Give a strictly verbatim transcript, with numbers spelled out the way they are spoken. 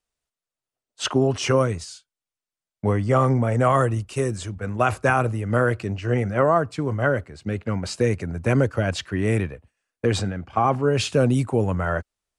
School choice, where young minority kids who've been left out of the American dream. There are two Americas, make no mistake, and the Democrats created it. There's an impoverished, unequal America.